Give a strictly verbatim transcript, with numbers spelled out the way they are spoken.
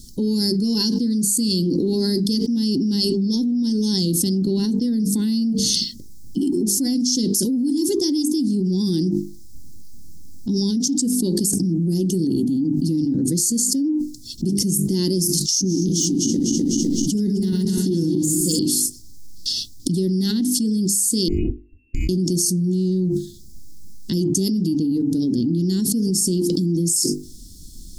or go out there and sing, or get my, my love of my life and go out there and find friendships, or whatever that is that you want, I want you to focus on regulating your nervous system, because that is the true issue. You're not feeling safe. You're not feeling safe in this new identity that you're building. You're not feeling safe in this